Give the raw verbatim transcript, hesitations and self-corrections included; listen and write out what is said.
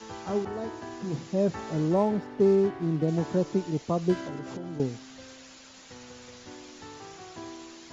I would like to have a long stay in Democratic Republic of the Congo.